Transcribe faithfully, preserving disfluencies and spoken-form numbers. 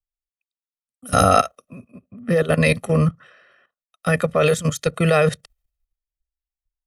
ää, vielä niin kuin aika paljon semmoista kyläyht